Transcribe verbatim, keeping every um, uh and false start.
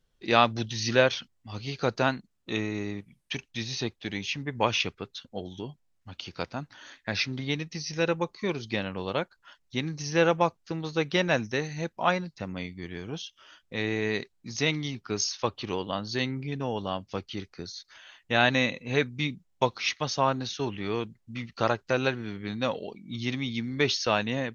Ya bu diziler hakikaten e, Türk dizi sektörü için bir başyapıt oldu hakikaten. Ya şimdi yeni dizilere bakıyoruz genel olarak. Yeni dizilere baktığımızda genelde hep aynı temayı görüyoruz. E, zengin kız, fakir oğlan, zengin oğlan, fakir kız. Yani hep bir bakışma sahnesi oluyor. Bir karakterler birbirine o yirmi yirmi beş saniye